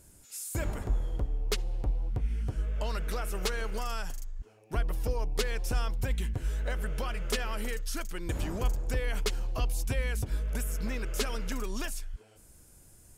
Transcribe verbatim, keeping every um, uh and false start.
Sipping on a glass of red wine right before bedtime, thinking everybody down here tripping. If you up there, upstairs, this is Nina telling you to listen.